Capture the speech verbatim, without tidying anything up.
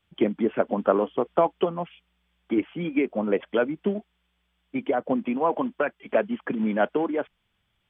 que empieza contra los autóctonos, que sigue con la esclavitud y que ha continuado con prácticas discriminatorias